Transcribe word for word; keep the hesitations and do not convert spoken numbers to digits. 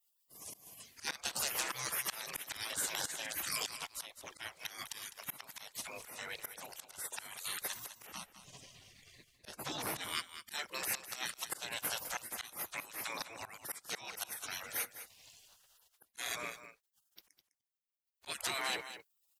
What do I mean?